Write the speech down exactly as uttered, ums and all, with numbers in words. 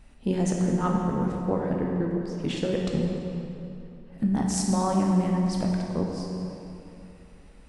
He has a chronometer worth four hundred rubles. He showed it to me. And that small young man in spectacles.